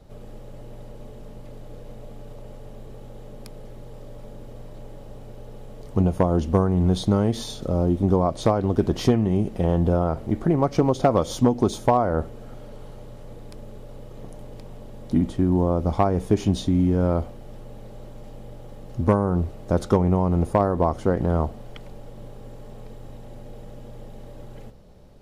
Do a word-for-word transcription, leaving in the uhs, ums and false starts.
When the fire is burning this nice, uh, you can go outside and look at the chimney, and uh, you pretty much almost have a smokeless fire due to uh, the high efficiency uh, burn that's going on in the firebox right now.